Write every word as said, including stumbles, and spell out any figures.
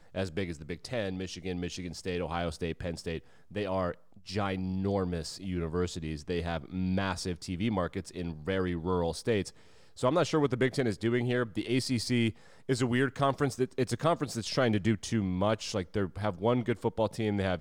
as big as the Big Ten, Michigan, Michigan State, Ohio State, Penn State. They are ginormous universities. They have massive T V markets in very rural states. So I'm not sure what the Big Ten is doing here. The A C C is a weird conference. That it's a conference that's trying to do too much. Like they have one good football team. They have